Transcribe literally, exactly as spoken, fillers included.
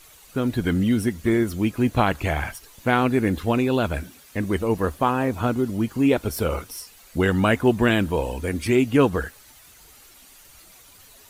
Welcome to the Music Biz Weekly Podcast, founded in twenty eleven and with over five hundred weekly episodes, where Michael Brandvold and Jay Gilbert